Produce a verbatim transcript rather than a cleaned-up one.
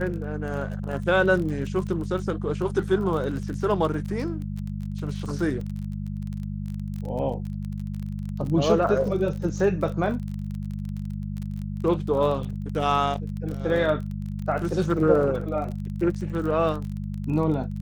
انا انا فعلا شفت المسلسل شفت الفيلم السلسله مرتين عشان الشخصيه. واو. طب وشفت اسمه سلسله باتمان؟ شفته اه بتاع بتاع كريستوفر كريستوفر اه نولان.